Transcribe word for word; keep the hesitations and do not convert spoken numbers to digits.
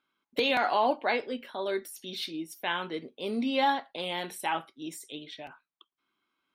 They are all brightly colored species found in India and Southeast Asia.